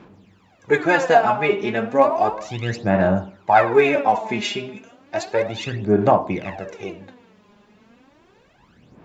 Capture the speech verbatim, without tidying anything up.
Requests that are made in a broad or tenuous manner by way of fishing expedition will not be entertained.